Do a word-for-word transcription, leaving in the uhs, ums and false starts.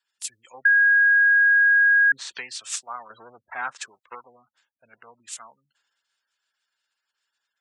through the open space of flowers, a little path to a pergola, an adobe fountain.